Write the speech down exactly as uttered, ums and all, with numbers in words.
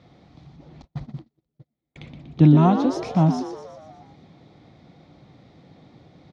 The largest class